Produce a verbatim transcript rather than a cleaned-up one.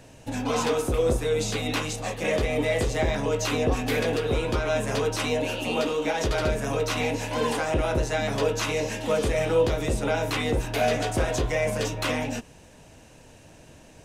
Hoje eu sou seu estilista, quem tem nessa já é rotina. Bebendo lean pra nós é rotina, fumando gás pra nós é rotina. Todas essas notas já é rotina, quando cê nunca viu isso na vida. Sai de quem, sai de quem.